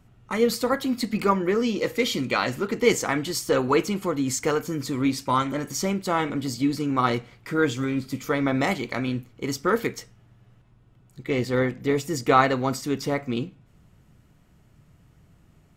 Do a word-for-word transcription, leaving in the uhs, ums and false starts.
I am starting to become really efficient, guys. Look at this. I'm just uh, waiting for the skeleton to respawn, and at the same time, I'm just using my curse runes to train my magic. I mean, it is perfect. Okay, so there's this guy that wants to attack me.